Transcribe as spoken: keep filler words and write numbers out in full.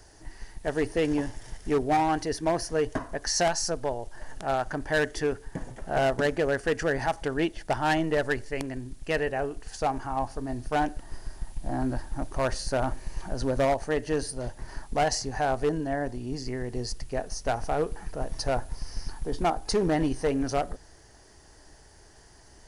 Everything you, you want is mostly accessible uh, compared to a regular fridge where you have to reach behind everything and get it out somehow from in front. And of course, uh, as with all fridges, the less you have in there, the easier it is to get stuff out. But uh, there's not too many things up.